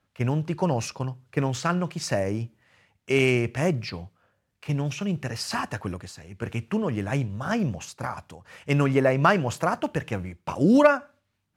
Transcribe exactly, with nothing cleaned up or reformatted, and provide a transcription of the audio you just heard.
che non ti conoscono, che non sanno chi sei e peggio, che non sono interessate a quello che sei, perché tu non gliel'hai mai mostrato e non gliel'hai mai mostrato perché avevi paura